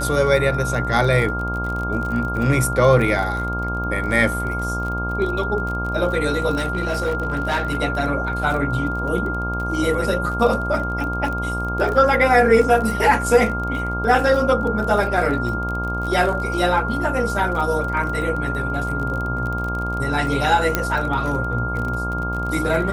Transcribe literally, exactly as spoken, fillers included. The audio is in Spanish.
Eso deberían de sacarle un- un- una historia de Netflix. Un docu- en los periódicos Netflix le hace documental de que a Karol, a Karol G, oye, y entonces la cosa que da risa le hace, le hacen un documental a Karol G y a lo que y a la vida del Salvador anteriormente le hacen un documental de la llegada de ese Salvador, que- que literalmente